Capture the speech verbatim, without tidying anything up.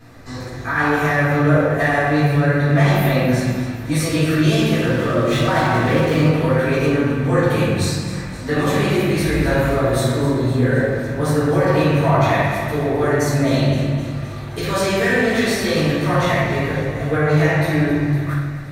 I have learned, uh, we've learned many things using a creative approach like debating or creating board games. The most creative piece we've done throughout the school year was the board game project for Words Made. It was a very interesting project because, where we had to